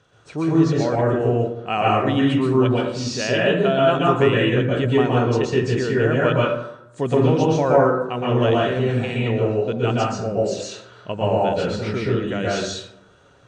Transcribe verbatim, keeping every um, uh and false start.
through his article, uh, read through what he said, uh, not verbatim, but give my little tidbits here and there, but for the most part, I want to let him handle the nuts and bolts of all of this. I'm sure you guys